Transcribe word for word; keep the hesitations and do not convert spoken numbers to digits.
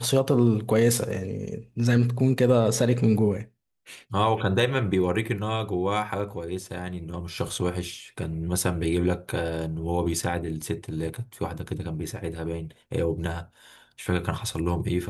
الشخصيات الكويسة، يعني زي ما تكون كده سالك من جواه. اه، هو كان دايما بيوريك ان هو جواه حاجة كويسة، يعني ان هو مش شخص وحش. كان مثلا بيجيب لك آه، ان هو بيساعد الست اللي هي كانت في واحدة كده كان بيساعدها باين هي وابنها، مش فاكر كان حصل لهم ايه.